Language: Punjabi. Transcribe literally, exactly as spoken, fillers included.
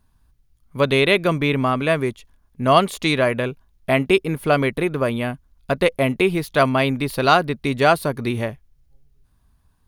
ਵਧੇਰੇ ਗੰਭੀਰ ਮਾਮਲਿਆਂ ਵਿੱਚ, ਨਾਨ ਸਟੀਰਾਇਡਲ ਐਂਟੀ ਇਨਫ਼ਲਾਮੇਟਰੀ ਦਵਾਈਆਂ ਅਤੇ ਐਂਟੀਹਿਸਟਾਮਾਈਨ ਦੀ ਸਲਾਹ ਦਿੱਤੀ ਜਾ ਸਕਦੀ ਹੈ।